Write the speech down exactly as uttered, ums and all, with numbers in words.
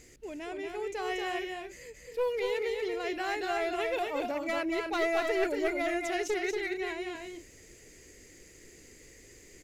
หัวหน้าไม่เข้าใจช่วงนี้ไม่มีรายได้เลยถ้าเกิดออกจากงานนี้ไปจะอยู่ยังไงจะใช้ชีวิตยังไง